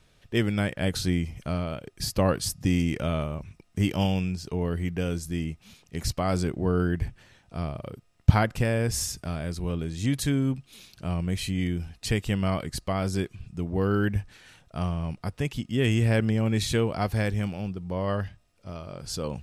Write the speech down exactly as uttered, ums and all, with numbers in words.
David Knight actually uh, starts the, uh, he owns or he does the Exposit Word uh, podcast uh, as well as YouTube. Uh, make sure you check him out, Exposit the Word. Um, I think, he, yeah, he had me on his show. I've had him on the bar. Uh, so